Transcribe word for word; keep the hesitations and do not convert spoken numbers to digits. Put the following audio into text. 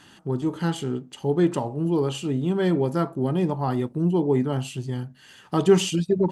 我就开始筹备找工作的事宜，因为我在国内的话也工作过一段时间，啊，就实习过